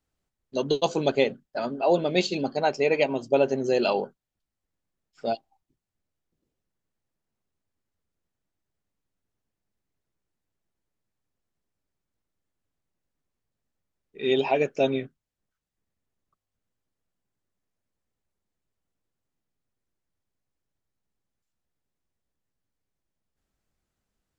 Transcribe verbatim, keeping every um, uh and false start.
نظفوا المكان تمام. اول ما مشي المكان هتلاقيه راجع مزبله تاني زي الاول. ف ايه الحاجه التانيه؟